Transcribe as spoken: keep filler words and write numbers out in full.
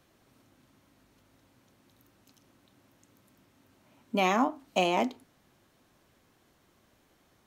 Now add